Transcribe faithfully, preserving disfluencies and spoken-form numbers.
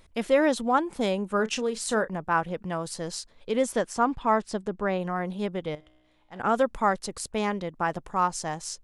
If there is one thing virtually certain about hypnosis, it is that some parts of the brain are inhibited and other parts expanded by the process.